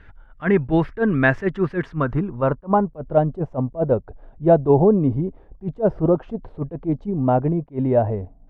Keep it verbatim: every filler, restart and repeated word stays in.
आणि बोस्टन मॅसेच्युसेट्समधील वर्तमानपत्रांचे संपादक या दोहोंनीही तिच्या सुरक्षित सुटकेची मागणी केली आहे.